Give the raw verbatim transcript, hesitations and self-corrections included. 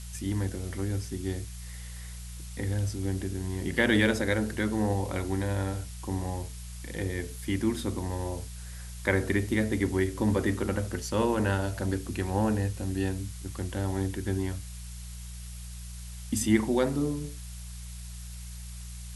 cima y todo el rollo, así que era súper entretenido. Y claro, y ahora sacaron creo como algunas como eh, features o como características de que podéis combatir con otras personas, cambiar Pokémones también, lo encontraba muy entretenido. ¿Y sigue jugando?